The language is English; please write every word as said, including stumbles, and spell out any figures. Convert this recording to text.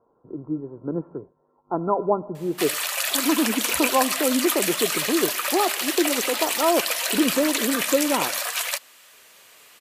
in Jesus' ministry. And not once did Jesus say, oh, no, no, you got it wrong, so you misunderstood completely. What? You think you never said that? No, he didn't say, he didn't say that.